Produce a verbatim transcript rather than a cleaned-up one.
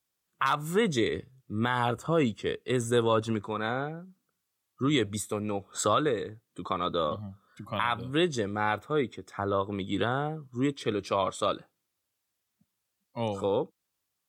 اوریج مردهایی که ازدواج میکنن روی بیست و نه ساله تو کانادا. تو کانادا اوریج مردهایی که طلاق میگیرن روی چهل و چهار ساله. اوه. خب